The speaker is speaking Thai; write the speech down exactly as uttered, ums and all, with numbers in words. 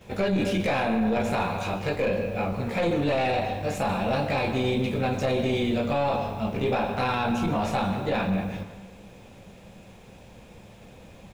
ก็อยู่ที่การรักษาครับถ้าเกิดคนไข้ดูแลรักษาร่างกายดีมีกำลังใจดีแล้วก็ปฏิบัติตามที่หมอสั่งทุกอย่างเนี่ย